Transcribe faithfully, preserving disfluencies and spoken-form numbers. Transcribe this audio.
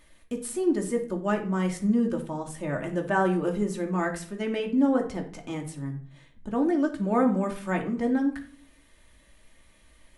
It seemed as if the white mice knew the false hare and the value of his remarks, for they made no attempt to answer him, but only looked more and more frightened and uncomfortable.